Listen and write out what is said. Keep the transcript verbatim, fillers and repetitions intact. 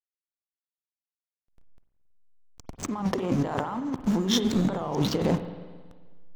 смотреть дораму выжить в браузере.